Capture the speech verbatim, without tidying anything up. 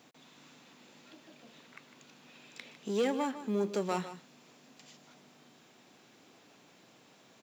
Ева Мутова.